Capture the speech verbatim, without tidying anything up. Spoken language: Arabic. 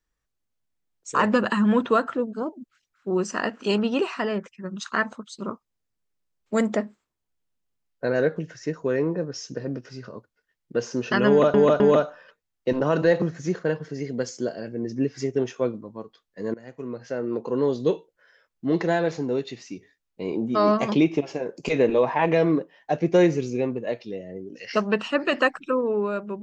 ساعات ساتر. ببقى هموت واكله بجد، وساعات يعني بيجيلي حالات كده مش عارفة بصراحة. وانت؟ انا باكل فسيخ ورنجة، بس بحب الفسيخ اكتر. بس مش اللي انا هو هو هو النهارده ناكل فسيخ فناكل فسيخ بس، لا، انا بالنسبه لي الفسيخ ده مش وجبه برضه. يعني انا هاكل مثلا مكرونه وصدق، ممكن اعمل سندوتش فسيخ. يعني دي اه. اكلتي مثلا كده، اللي هو حاجه ابيتايزرز جنب الاكل يعني من طب الاخر. بتحب تاكله